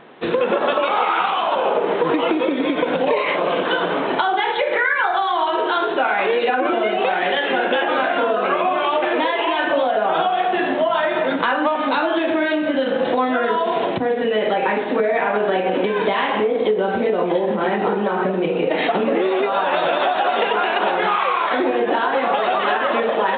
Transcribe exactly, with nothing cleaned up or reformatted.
Oh, that's your girl! Oh, I'm, I'm sorry, dude. I'm totally sorry. That's not, that's not cool of me. That's not cool at all. No, it's his wife. I was, I was referring to the former person that, like, I swear, I was like, if that bitch is up here the whole time, I'm not gonna make it. I'm gonna die. I'm gonna die.